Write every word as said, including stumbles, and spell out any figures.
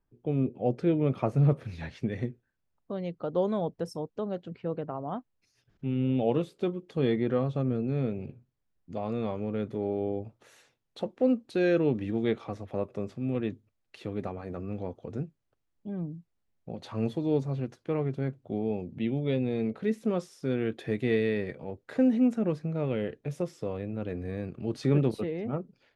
조금 어떻게 보면 가슴 아픈 이야기네. 그러니까 너는 어땠어? 어떤 게 좀 기억에 남아? 음, 어렸을 때부터 얘기를 하자면은 나는 아무래도 첫 번째로 미국에 가서 받았던 선물이 기억에 나 많이 남는 것 같거든. 응. 어, 장소도 사실 특별하기도 했고 미국에는 크리스마스를 되게 어, 큰 행사로 생각을 했었어 옛날에는 뭐 지금도 그치? 그렇지만